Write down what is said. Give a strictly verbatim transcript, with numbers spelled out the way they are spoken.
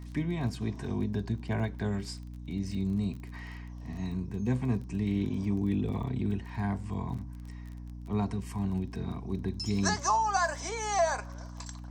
experience with uh, with the two characters is unique, and definitely you will uh, you will have uh, a lot of fun with uh, with the game. They all are here.